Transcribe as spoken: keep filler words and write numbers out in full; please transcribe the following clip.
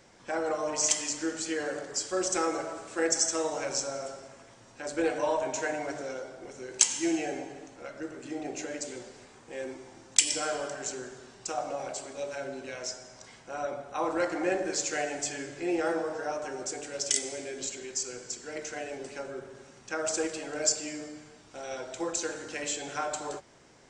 Having all these, these groups here, it's the first time that Francis Tuttle has uh, has been involved in training with a with a union, a group of union tradesmen, and these ironworkers are top notch. We love having you guys. Uh, I would recommend this training to any ironworker out there that's interested in the wind industry. It's a it's a great training. We cover tower safety and rescue, uh, torque certification, high torque